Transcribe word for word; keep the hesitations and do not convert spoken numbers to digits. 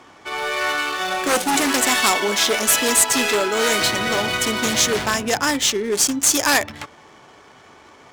各位听众大家好，我是 S B S 记者罗远陈龙，今天是八月二十日星期二。